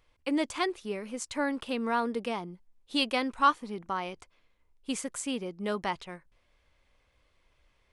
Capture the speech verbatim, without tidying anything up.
In the tenth year his turn came round again. He again profited by it. He succeeded no better.